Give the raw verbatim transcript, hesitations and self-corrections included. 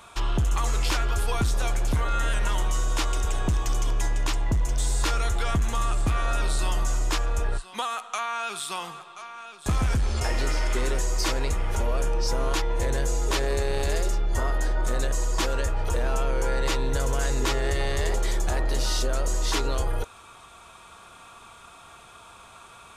I'ma try before I stop crying on. Said I got my eyes on, my eyes on. I just did a twenty-four song in a bitch, huh, in a building, they already know my name. At the show, she gon'